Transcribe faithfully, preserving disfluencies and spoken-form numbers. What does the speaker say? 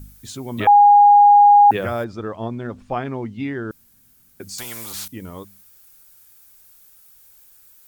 some yeah. yeah. guys that are on their final year. It seems, you know,